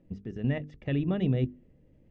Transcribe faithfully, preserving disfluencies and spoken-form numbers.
Spizzanet, Kelly Moneymaker.